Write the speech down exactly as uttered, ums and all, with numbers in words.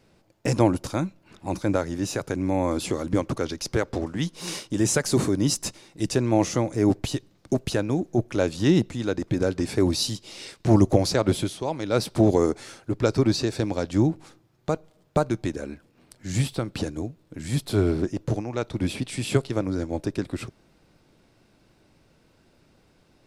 est dans le train, en train d'arriver certainement sur Albi, en tout cas j'espère pour lui. Il est saxophoniste, Étienne Manchon est au, pi au piano, au clavier, et puis il a des pédales d'effet aussi pour le concert de ce soir, mais là c'est pour euh, le plateau de C F M Radio, pas, pas de pédales, juste un piano, juste, euh, et pour nous là tout de suite, je suis sûr qu'il va nous inventer quelque chose.